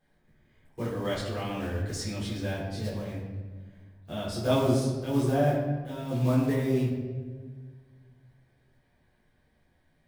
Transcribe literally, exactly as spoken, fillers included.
whatever restaurant or casino she's at. She's yeah. playing. Uh, so that was that was that uh, Monday.